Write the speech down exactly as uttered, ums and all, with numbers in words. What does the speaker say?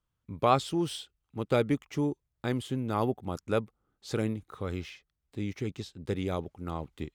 باسُوَس مُطٲبِق چھُ أمۍ سٕنٛدِ ناوُک مطلب 'سرٛنۍ خٲہِش' تہٕ یہِ چھُ أکِس دٔریاوُک ناو تہِ۔